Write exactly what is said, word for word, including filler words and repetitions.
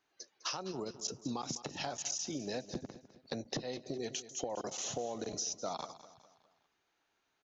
Hundreds must have seen it and taken it for a falling star.